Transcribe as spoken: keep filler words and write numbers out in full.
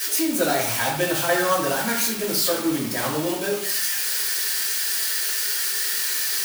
Teams that I had been higher on that I'm actually going to start moving down a little bit.